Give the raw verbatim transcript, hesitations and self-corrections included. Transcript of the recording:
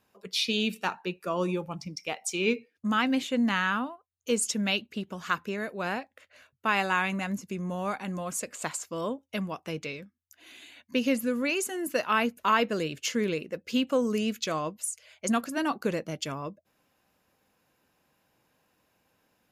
achieve that big goal you're wanting to get to? My mission now is to make people happier at work by allowing them to be more and more successful in what they do. Because the reasons that I, I believe truly that people leave jobs is not because they're not good at their job.